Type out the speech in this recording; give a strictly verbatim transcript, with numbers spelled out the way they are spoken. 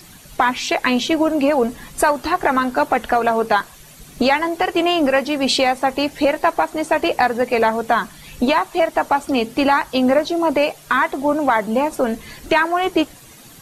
पाचशे ऐंशी गुण घेऊन चौथा क्रमांक पटकावला होता। यानंतर तिने इंग्रजी विषयासाठी फेर तपासणीसाठी अर्ज केला होता। या फेर तपासणीत तिला इंग्रजीमध्ये आठ गुण वाढले असून त्यामुळे ती